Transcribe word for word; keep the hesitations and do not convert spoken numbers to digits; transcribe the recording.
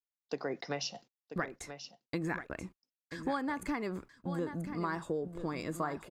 the Great Commission. The Great right. Commission. Exactly. Right. Exactly. Well, and that's kind of well, the, that's kind my of whole point is like,